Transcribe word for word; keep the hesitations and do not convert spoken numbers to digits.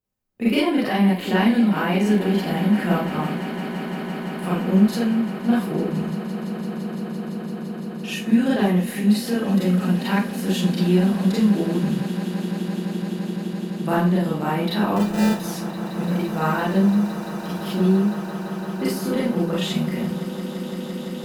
Beginne mit einer kleinen Reise durch deinen Körper, von unten nach oben. Spüre deine Füße und den Kontakt zwischen dir und dem Boden. Wandere weiter aufwärts über die Waden, die Knie bis zu den Oberschenkeln.